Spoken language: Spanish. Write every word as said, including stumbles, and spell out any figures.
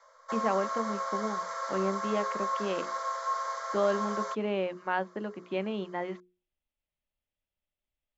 y se ha vuelto muy común. Hoy en día creo que todo el mundo quiere más de lo que tiene y nadie